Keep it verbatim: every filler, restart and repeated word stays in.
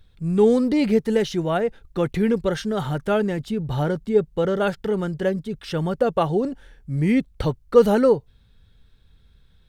नोंदी घेतल्याशिवाय कठीण प्रश्न हाताळण्याची भारतीय परराष्ट्र मंत्र्यांची क्षमता पाहून मी थक्क झालो!